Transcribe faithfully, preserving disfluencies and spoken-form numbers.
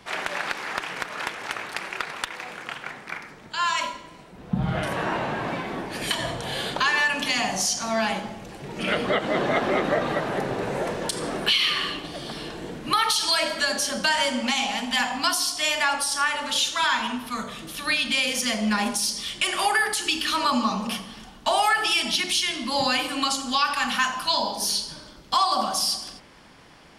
Hi. I'm Adam Kaz. All right. Much like the Tibetan man that must stand outside of a shrine for three days and nights in order to become a monk, or the Egyptian boy who must walk on hot coals, all of us